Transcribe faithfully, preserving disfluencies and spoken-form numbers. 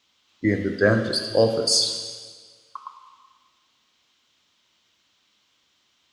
In the dentist's office.